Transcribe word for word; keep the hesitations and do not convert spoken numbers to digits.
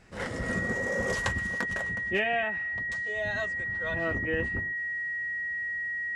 Yeah. Yeah, that was a good crush. That was good.